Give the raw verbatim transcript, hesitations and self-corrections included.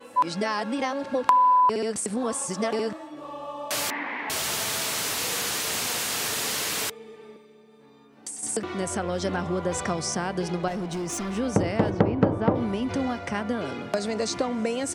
Nessa loja na Rua das Calçadas, no bairro de São José, as vendas aumentam a cada ano. As vendas estão bem